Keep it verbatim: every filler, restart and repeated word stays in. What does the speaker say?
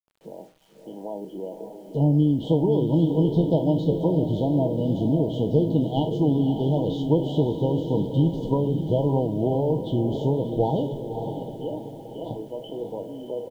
Well, then why would you have it? I mean, so really, let me, let me take that one step further because I'm not an engineer. So they can actually, they have a switch so it goes from deep-throated guttural roar to sort of quiet?